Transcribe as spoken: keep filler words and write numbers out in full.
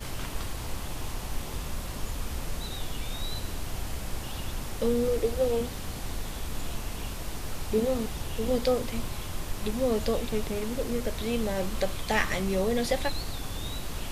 Ừ đúng rồi. Đúng rồi, đúng rồi tôi cũng thấy. Đúng rồi tôi cũng thấy thế, ví dụ như tập gym mà tập tạ nhiều ấy nó sẽ phát